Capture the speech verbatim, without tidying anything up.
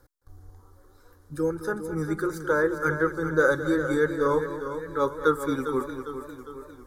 Johnson's musical style underpinned the earlier years of Doctor Feelgood.